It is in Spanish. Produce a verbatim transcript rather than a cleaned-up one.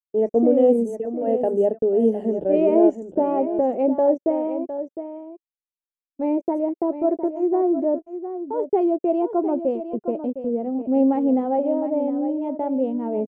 Mira cómo una Sí, decisión puede sí, cambiar tu vida en sí, realidad. exacto. Entonces, entonces me salió esta oportunidad y yo, o sea, yo quería como que, que estudiar, en- me imaginaba yo de niña también a veces